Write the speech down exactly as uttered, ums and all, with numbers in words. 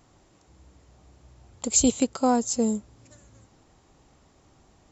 токсификация